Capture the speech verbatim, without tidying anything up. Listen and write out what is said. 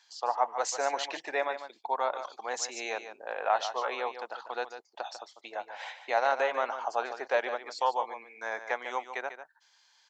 الصراحة. بس أنا مشكلتي دايما في الكرة الخماسي هي ال- العشوائية والتدخلات اللي بتحصل فيها. يعني أنا دايما حصلت لي تقريبا إصابة من كام يوم كده،